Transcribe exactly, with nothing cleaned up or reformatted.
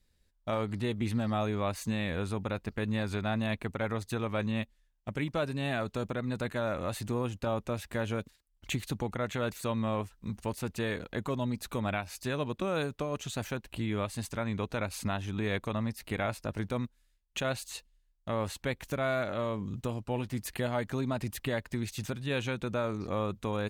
kde by sme mali vlastne zobrať tie peniaze na nejaké prerozdeľovanie. A prípadne, a to je pre mňa taká asi dôležitá otázka, že či chcú pokračovať v tom v podstate ekonomickom raste, lebo to je to, čo sa všetky vlastne strany doteraz snažili, je ekonomický rast a pritom časť spektra toho politického aj klimatické aktivisti tvrdia, že teda to je